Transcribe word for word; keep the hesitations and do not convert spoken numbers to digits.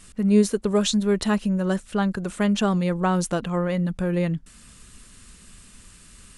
The news that the Russians were attacking the left flank of the French army aroused that horror in Napoleon.